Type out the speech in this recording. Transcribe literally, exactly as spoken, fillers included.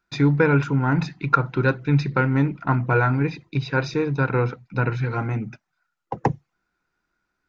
Nociu per als humans i capturat principalment amb palangres i xarxes d'arrossegament.